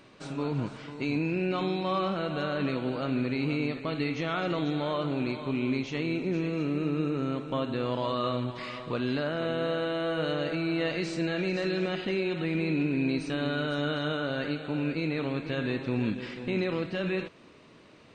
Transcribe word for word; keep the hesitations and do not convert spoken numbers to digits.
إن الله بالغ أمره قد جعل الله لكل شيء قدرا واللائي يئسن من المحيض من نسائكم إن ارتبتم إن ارتبتم